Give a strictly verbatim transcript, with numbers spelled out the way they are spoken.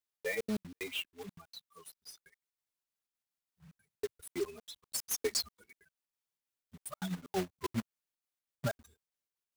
Damnation. What am I supposed to say? I get the feeling I'm supposed to say something here. If I know,